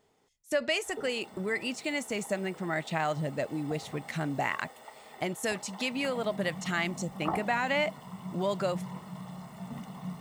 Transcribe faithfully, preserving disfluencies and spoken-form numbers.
So basically, we're each going to say something from our childhood that we wish would come back. And so to give you a little bit of time to think about it, we'll go